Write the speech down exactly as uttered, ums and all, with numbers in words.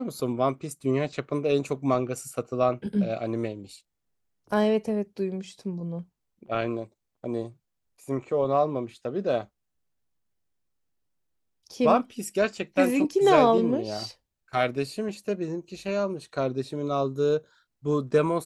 musun? One Piece dünya çapında en çok mangası satılan e, animeymiş. Aa, evet evet duymuştum bunu. Aynen. Hani bizimki onu almamış tabii de. One Kim? Piece gerçekten çok Sizinki ne güzel değil mi ya? almış? Kardeşim işte bizimki şey almış. Kardeşimin aldığı bu Demon